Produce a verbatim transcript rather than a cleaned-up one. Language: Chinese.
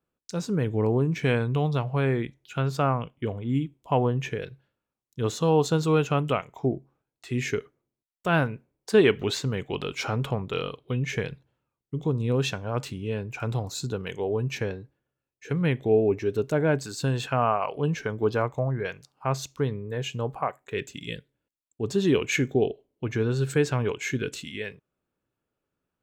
但是美国的温泉通常会穿上泳衣泡温泉，有时候甚至会穿短裤 T 恤，但这也不是美国的传统的温泉。如果你有想要体验传统式的美国温泉，全美国我觉得大概只剩下温泉国家公园 Hot Spring National Park 可以体验。我自己有去过，我觉得是非常有趣的体验。